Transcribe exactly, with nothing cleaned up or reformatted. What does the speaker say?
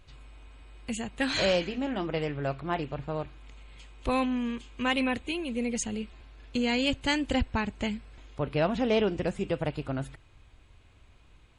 Exacto. Eh, dime el nombre del blog, Mari, por favor. Pon Mari Martín y tiene que salir. Y ahí está en tres partes. Porque vamos a leer un trocito para que conozcan.